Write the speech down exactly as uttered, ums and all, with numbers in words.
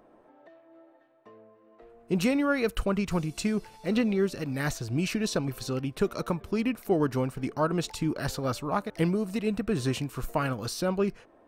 In January of twenty twenty-two, engineers at NASA's Michoud Assembly Facility took a completed forward join for the Artemis two S L S rocket and moved it into position for final assembly,